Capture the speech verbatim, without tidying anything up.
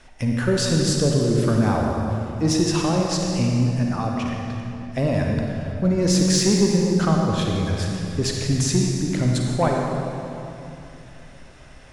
and curse him steadily for an hour is his highest aim and object, and when he has succeeded in accomplishing this, his conceit becomes quite